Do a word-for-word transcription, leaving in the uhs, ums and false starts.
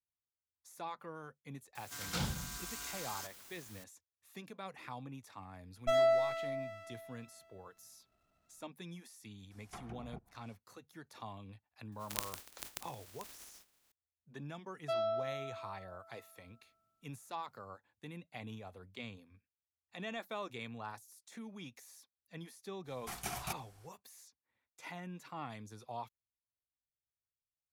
Soccer, in its essence, is a chaotic business. Think about how many times when you're watching different sports, something you see makes you want to kind of click your tongue and murmur, oh, whoops. The number is way higher, I think, in soccer than in any other game. An N F L game lasts two weeks, and you still go, oh, whoops, ten times as often.